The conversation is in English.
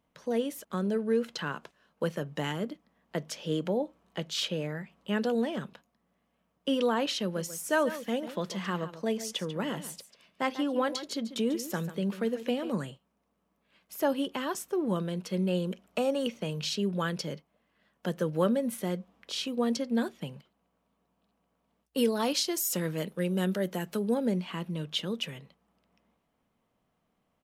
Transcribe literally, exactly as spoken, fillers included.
Place on the rooftop with a bed, a table, a chair, and a lamp. Elisha was, was so, so thankful, thankful to have a place to rest that he wanted to do something for the family. So he asked the woman to name anything she wanted, but the woman said she wanted nothing. Elisha's servant remembered that the woman had no children.